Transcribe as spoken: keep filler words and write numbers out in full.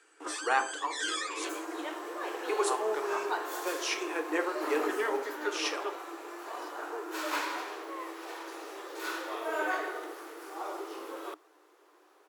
wrapped up in herself. It was only that she had never yet opened the shell.